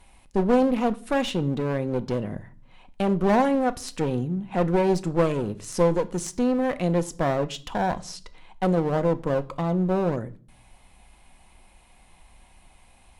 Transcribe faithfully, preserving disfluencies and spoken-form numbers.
The wind had freshened during the dinner, and blowing upstream had raised waves so that the steamer and its barge tossed, and the water broke on board.